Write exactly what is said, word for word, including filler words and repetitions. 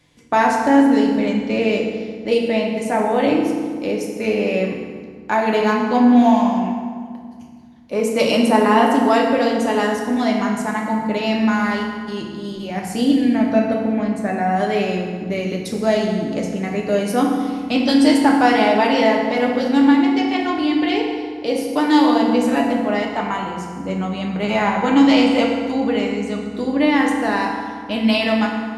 pastas de, diferente, de diferentes sabores, este, agregan como este, ensaladas igual, pero ensaladas como de manzana con crema y, y, y así, no tanto como ensalada de, de lechuga y espinaca y todo eso. Entonces está padre, hay variedad, pero pues normalmente acá en noviembre es cuando empieza la temporada de tamales, de noviembre a, bueno, desde octubre, desde octubre hasta enero,